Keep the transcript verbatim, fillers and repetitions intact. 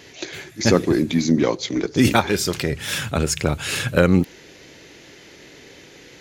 Ich sag mal in diesem Jahr zum letzten Mal. Ja, ist okay. Alles klar. Ähm